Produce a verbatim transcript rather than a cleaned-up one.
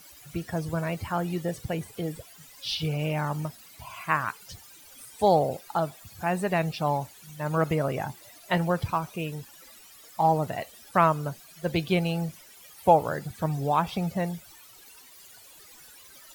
because when I tell you this place is jam-packed, full of presidential memorabilia, and we're talking all of it from the beginning forward, from Washington